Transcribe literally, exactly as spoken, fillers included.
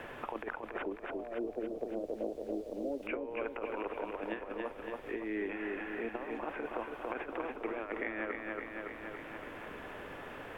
mucho estar con los compañeros y, y nada más eso. Eso es todo.